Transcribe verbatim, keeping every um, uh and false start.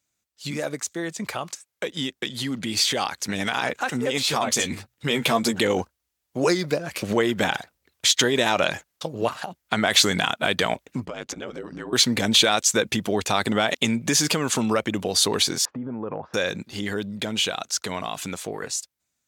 You have experience in Compton? Uh, you, you would be shocked, man. I, I me and shocked. Compton, me and Compton go way back, way back, straight out of. Oh, wow. I'm actually not. I don't. But no, there, there were some gunshots that people were talking about. And this is coming from reputable sources. Stephen Little said he heard gunshots going off in the forest.